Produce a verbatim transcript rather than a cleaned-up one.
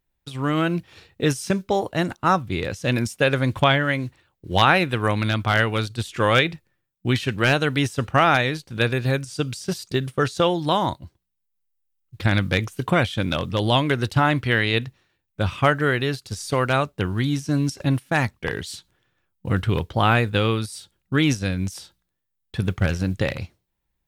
ruin is simple and obvious, and instead of inquiring why the Roman Empire was destroyed, we should rather be surprised that it had subsisted for so long. Kind of begs the question, though. The longer the time period, the harder it is to sort out the reasons and factors, or to apply those reasons to the present day.